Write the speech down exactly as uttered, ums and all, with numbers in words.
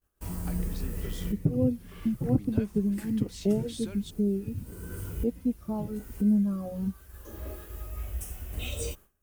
It was impossible to remember all the details, yet he covered in an hour.